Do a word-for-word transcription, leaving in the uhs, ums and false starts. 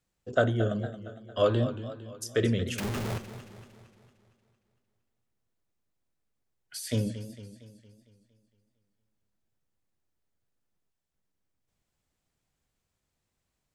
Vegetariano. Olha, experimente. Sim.